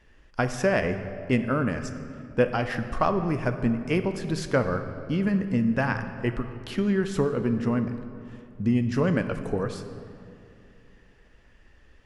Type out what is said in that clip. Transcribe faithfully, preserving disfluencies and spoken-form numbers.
I say, in earnest, that I should probably have been able to discover, even in that, a peculiar sort of enjoyment. The enjoyment, of course,